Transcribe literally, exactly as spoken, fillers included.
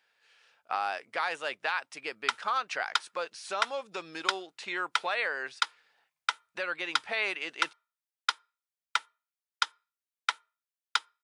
uh, guys like that to get big contracts. But some of the middle tier players that are getting paid, it, it's